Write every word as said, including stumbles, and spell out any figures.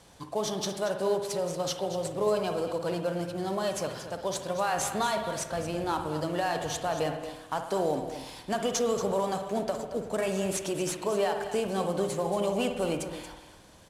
А кожен четвертий обстріл з важкого озброєння, великокаліберних мінометів. Також триває снайперська війна, повідомляють у штабі АТО. На ключових оборонних пунктах українські військові активно ведуть вогонь у відповідь.